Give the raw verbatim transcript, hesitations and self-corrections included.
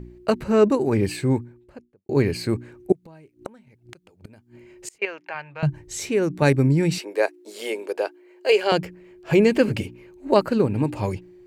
ꯑꯐꯕ ꯑꯣꯏꯔꯁꯨ ꯐꯠꯇꯕ ꯑꯣꯏꯔꯁꯨ ꯎꯄꯥꯏ ꯑꯃꯍꯦꯛꯇ ꯇꯧꯗꯨꯅ ꯁꯦꯜ ꯇꯥꯟꯕ ꯁꯦꯜ ꯄꯥꯏꯕ ꯃꯤꯑꯣꯏꯁꯤꯡꯗ ꯌꯦꯡꯕꯗ ꯑꯩꯍꯥꯛ ꯍꯩꯅꯗꯕꯒꯤ ꯋꯥꯈꯜꯂꯣꯟ ꯑꯃ ꯐꯥꯎꯏ ꯫